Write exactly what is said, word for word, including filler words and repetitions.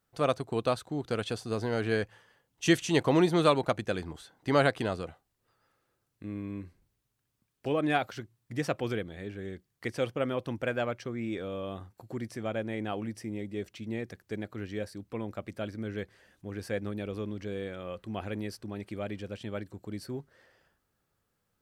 Otvára takú otázku, ktorá často zaznieva, že či je v Číne komunizmus alebo kapitalizmus. Ty máš aký názor? Mm, podľa mňa, akože, kde sa pozrieme, hej, že keď sa rozprávame o tom predávačovi uh, kukurici varenej na ulici niekde v Číne, tak ten akože žije asi v úplnom kapitalizme, že môže sa jednoho dňa rozhodnúť, že uh, tu má hrniec, tu má nejaký varič a začne variť kukuricu.